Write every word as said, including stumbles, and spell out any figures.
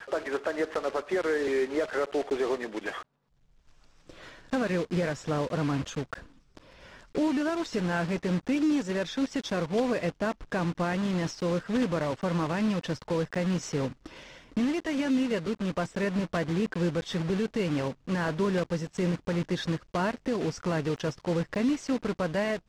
Так і застанецца на паперы, ніякага толку з яго не будзе. Гаварыў Яраслаў Раманчук. У Беларусі на гэтым тыдні завяршыўся чарговы этап кампаніі мясцовых выбараў, фармавання участковых камісіяў. Менавіта яны вядуць непасрэдны падлік выбарчых бюлетэняў. На долю апазіцыйных палітычных партый у складзе участковых камісіяў прыпадае